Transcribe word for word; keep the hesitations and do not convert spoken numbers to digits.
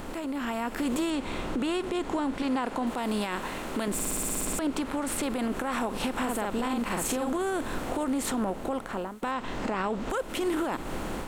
फोथायनो हायाखैदि बे भेकुवाम क्लिनार कम्पानिया मोनसे टुवेन्टिफ'र सेभेन ग्राहक हेफाजाब लाइन थासेयावबो हरनि समाव कल खालामबा रावबो फिन होआ।